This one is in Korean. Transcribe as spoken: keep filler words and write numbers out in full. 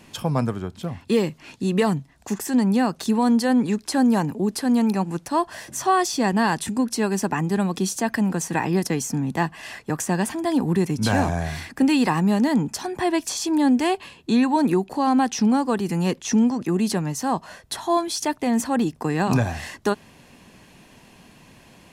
처음 만들어졌죠? 예, 이 면, 국수는요. 기원전 육천 년, 오천 년경부터 서아시아나 중국 지역에서 만들어 먹기 시작한 것으로 알려져 있습니다. 역사가 상당히 오래됐죠. 네. 근데 이 라면은 천팔백칠십 년대 일본 요코하마 중화거리 등의 중국 요리점에서 처음 시작된 설이 있고요. 네. 또